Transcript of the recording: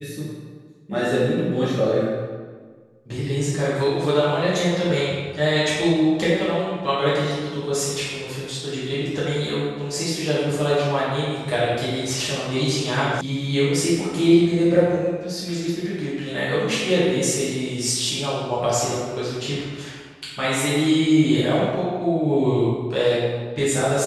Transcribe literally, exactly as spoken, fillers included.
isso, mas é muito bom a história. Beleza, cara, eu vou, eu vou dar uma olhadinha também. É, tipo, querendo ou não, agora que a gente tocou assim, tipo, no filme de Estúdio Ghibli, também, eu não sei se tu já viu falar de um anime, cara, que ele se chama Viagem em Aves, e eu não sei porque ele me lembra muito os filmes do Estúdio Ghibli, né? Eu não cheguei a ver se eles tinham alguma parceria, alguma coisa do tipo, mas ele é um pouco é, pesado